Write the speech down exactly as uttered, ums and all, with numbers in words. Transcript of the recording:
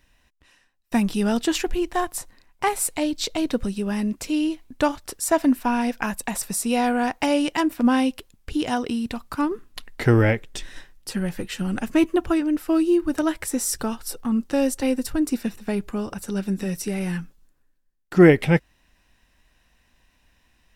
Thank you. I'll just repeat that. S H A W N T dot seven five at S for Sierra, A, M for Mike, P L E dot com. Correct. Terrific, Sean. I've made an appointment for you with Alexis Scott on Thursday the twenty-fifth of April at eleven thirty a m. Great. Can I